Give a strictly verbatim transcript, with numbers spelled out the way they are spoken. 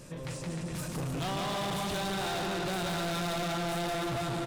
نام کردم